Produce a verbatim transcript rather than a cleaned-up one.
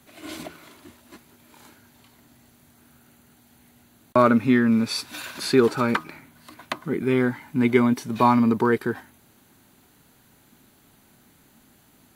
Bottom here in this seal tight right there, and they go into the bottom of the breaker.